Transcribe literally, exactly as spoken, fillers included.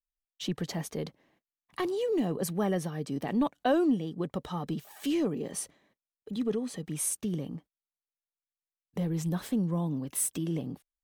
she protested. "And you know as well as I do that not only would Papa be furious, but you would also be stealing." "There is nothing wrong with stealing